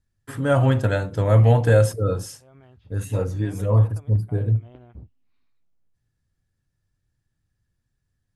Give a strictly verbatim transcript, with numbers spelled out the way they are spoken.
O filme é ruim, tá ligado? Então é bom ter essas, Realmente. E o essas cinema ele visões, custa esses muito caro conselhos. também, né?